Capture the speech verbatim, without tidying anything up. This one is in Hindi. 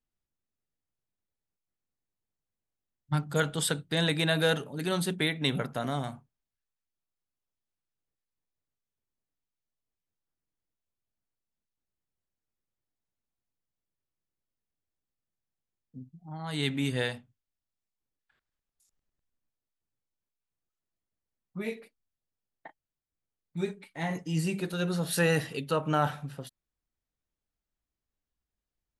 हाँ कर तो सकते हैं, लेकिन अगर लेकिन उनसे पेट नहीं भरता ना। हाँ ये भी है। क्विक क्विक एंड इजी के तो देखो सबसे, एक तो अपना